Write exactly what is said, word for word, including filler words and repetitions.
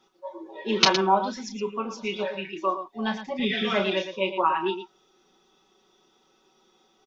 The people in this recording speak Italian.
In tal modo si sviluppa lo spirito critico, una storia intrisa di perché ai quali